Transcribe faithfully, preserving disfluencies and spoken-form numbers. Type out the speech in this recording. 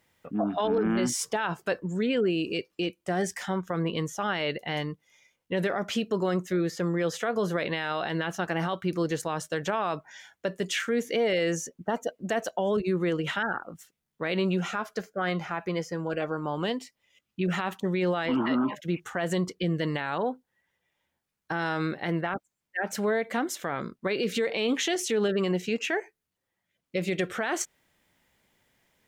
mm-hmm. all of this stuff. But really, it it does come from the inside. And, you know, there are people going through some real struggles right now, and that's not going to help people who just lost their job. But the truth is, that's that's all you really have, right? And you have to find happiness in whatever moment. You have to realize mm-hmm. that you have to be present in the now. Um, and that's that's where it comes from, right? If you're anxious, you're living in the future. If you're depressed,